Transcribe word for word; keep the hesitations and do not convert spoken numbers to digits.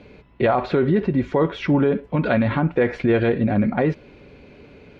Er absolvierte die Volksschule und eine Handwerkslehre in einem Eisenwerk.